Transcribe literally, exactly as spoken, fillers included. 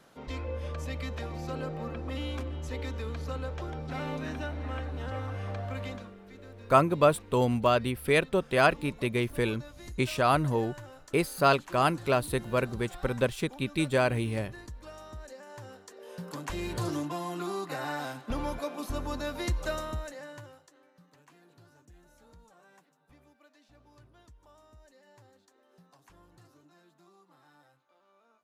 Sei que Deus olha por mim, sei que Deus olha por talvez amanhã. Kang ਬਸ ਤੋਮਬਾ ਦੀ ਫਿਰ ਤੋਂ ਤਿਆਰ ਕੀਤੀ ਗਈ ਫਿਲਮ ਈਸ਼ਾਨ ਹੋ ਇਸ ਸਾਲ ਕਾਨ ਕਲਾਸਿਕ ਵਰਗ ਵਿੱਚ ਪ੍ਰਦਰਸ਼ਿਤ ਕੀਤੀ ਜਾ ਰਹੀ ਹੈ।